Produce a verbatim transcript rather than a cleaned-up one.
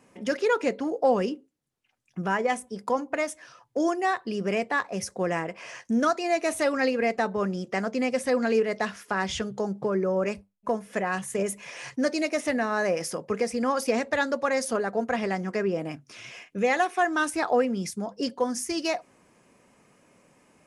Yo quiero que tú hoy vayas y compres una libreta escolar. No tiene que ser una libreta bonita, no tiene que ser una libreta fashion con colores, con frases, no tiene que ser nada de eso, porque si no, si es esperando por eso, la compras el año que viene. Ve a la farmacia hoy mismo y consigue